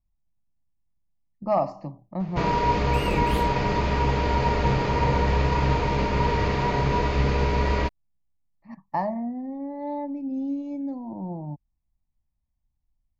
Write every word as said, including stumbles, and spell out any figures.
Gosto. Aham. Ah, menino!